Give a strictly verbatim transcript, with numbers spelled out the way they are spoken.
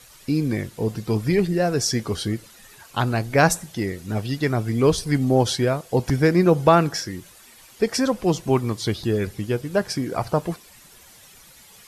είναι ότι το δύο χιλιάδες είκοσι αναγκάστηκε να βγει και να δηλώσει δημόσια ότι δεν είναι ο Banksy. Δεν ξέρω πώς μπορεί να τους έχει έρθει, γιατί εντάξει, αυτά που